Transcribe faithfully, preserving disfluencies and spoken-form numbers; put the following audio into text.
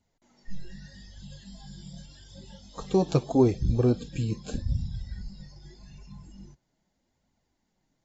Кто такой Брэд Питт?